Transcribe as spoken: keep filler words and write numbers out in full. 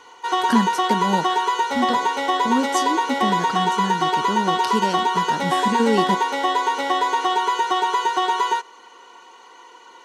感つっても、ほんとお家みたいな感じなんだけど、綺麗なんか古い